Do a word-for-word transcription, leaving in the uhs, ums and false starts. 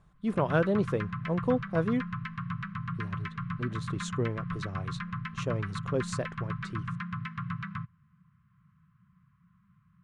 You've not heard anything, Uncle, have you? He added, needlessly screwing up his eyes and showing his close-set white teeth.